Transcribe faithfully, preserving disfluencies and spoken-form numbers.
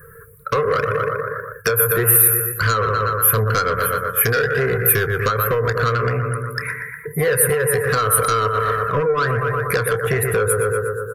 Alright. Does this have some kind of synergy to platform economy? Yes, yes, it has. Uh, online gas registers